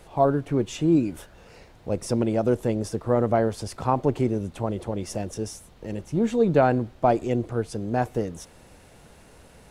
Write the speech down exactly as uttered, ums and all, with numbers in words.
harder to achieve. Like so many other things, the coronavirus has complicated the twenty twenty census, and it's usually done by in-person methods.